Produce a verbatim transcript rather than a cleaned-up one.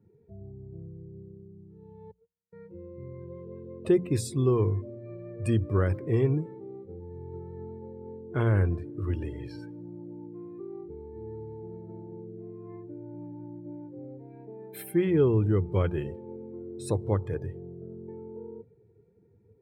Take a slow, deep breath in and release. Feel your body supported.